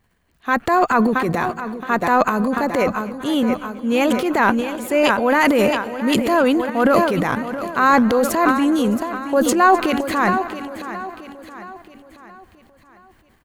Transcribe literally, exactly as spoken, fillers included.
ᱦᱟᱛᱟᱣ ᱟᱹᱜᱩ ᱠᱮᱫᱟ᱾ ᱦᱟᱛᱟᱣ ᱟᱹᱜᱩ ᱠᱟᱛᱮᱫ ᱤᱧ ᱧᱮᱞ ᱠᱮᱫᱟ ᱥᱮ ᱚᱲᱟᱜ ᱨᱮ ᱢᱤᱫ ᱫᱷᱟᱣ ᱤᱧ ᱦᱚᱨᱚᱜ ᱠᱮᱫᱟ ᱟᱨ ᱫᱚᱥᱟᱨ ᱫᱤᱱᱤᱧ ᱠᱚᱪᱞᱟᱣ ᱠᱮᱫ ᱠᱷᱟᱱ